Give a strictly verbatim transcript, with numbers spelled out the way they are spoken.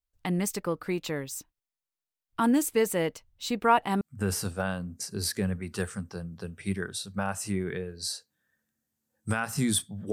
and mystical creatures. On this visit, she brought Emma. This event is going to be different than, than Peter's. Matthew is... Matthew's